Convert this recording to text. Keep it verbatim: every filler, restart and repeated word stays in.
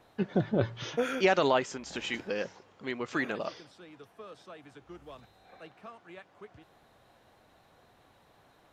He had a license to shoot there. I mean, we're three nil up. You can see the first save is a good one, but they can't react quickly.